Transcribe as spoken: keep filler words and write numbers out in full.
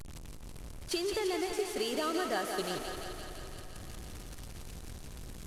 చింతలనచి శ్రీరామదాసుని